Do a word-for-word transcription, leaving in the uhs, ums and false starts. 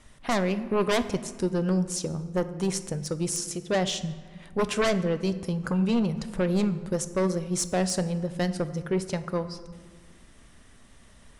Henry regretted to the nuncio that distance of his situation, which rendered it inconvenient for him to expose his person in defense of the Christian cause.